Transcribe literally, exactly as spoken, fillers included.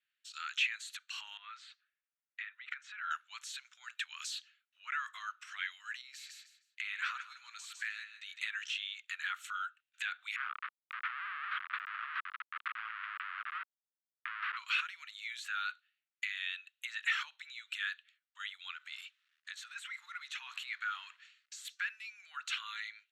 a chance to pause and reconsider what's important to us. What are our priorities, and how do we want to spend the energy and effort that we have? How do you want to use that, and is it helping you get where you want to be? And so this week we're going to be talking about spending more time